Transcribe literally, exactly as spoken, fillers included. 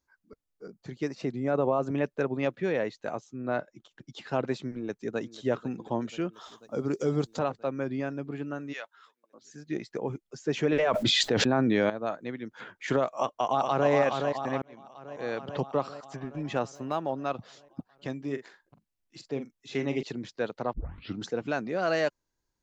Türkiye'de şey dünyada bazı milletler bunu yapıyor ya işte aslında iki, iki kardeş millet ya da iki yakın komşu öbür öbür taraftan böyle dünyanın öbür ucundan diyor. Siz diyor işte o size şöyle yapmış işte falan diyor ya da ne bileyim şura a, a, araya yer ara, işte ne bileyim e, toprak sidilmiş aslında ama onlar kendi işte şeyine geçirmişler taraf geçirmişler falan diyor araya